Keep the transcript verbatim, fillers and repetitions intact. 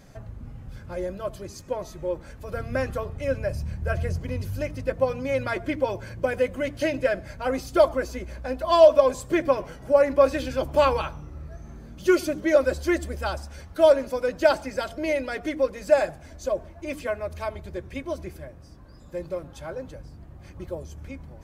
I am not responsible for the mental illness that has been inflicted upon me and my people by the Greek kingdom, aristocracy, and all those people who are in positions of power. You should be on the streets with us, calling for the justice that me and my people deserve. So if you're not coming to the people's defense, then don't challenge us, because people